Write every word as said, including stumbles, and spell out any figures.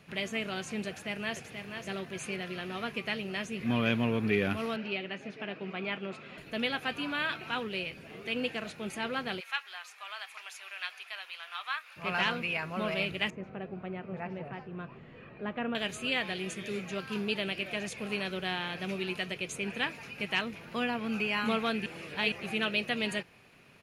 Empresa i Relacions Externes de la U P C de Vilanova. Què tal, Ignasi? Molt bé, molt bon dia. Molt bon dia, gràcies per acompanyar-nos. També la Fàtima Paulet, tècnica responsable de l'E F A B, l'Escola de Formació Aeronàutica de Vilanova. Hola, bon dia, molt bé. Molt bé, gràcies per acompanyar-nos també, Fàtima. La Carme Garcia, de l'Institut Joaquim Mir, en aquest cas és coordinadora de mobilitat d'aquest centre. Què tal? Hola, bon dia. Molt bon dia. I finalment també ens